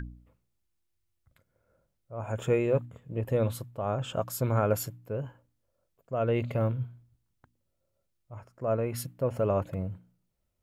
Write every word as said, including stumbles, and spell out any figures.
راح أشيك ميتين وستة عشر أقسمها على ستة تطلع لي كم؟ راح تطلع لي ستة وثلاثين.